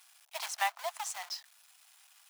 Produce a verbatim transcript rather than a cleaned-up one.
It is magnificent.